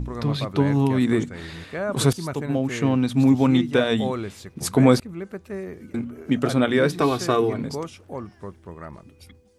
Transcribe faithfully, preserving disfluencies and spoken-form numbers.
y todo, y de, o sea, stop motion es muy bonita y es como es, mi personalidad está basado en esto.